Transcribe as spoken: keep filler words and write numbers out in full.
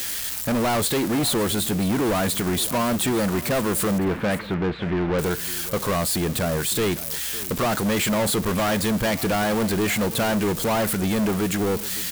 and allow state resources to be utilized to respond to and recover from the effects of this severe weather across the entire state. The proclamation also provides impacted Iowans additional time to apply for the individual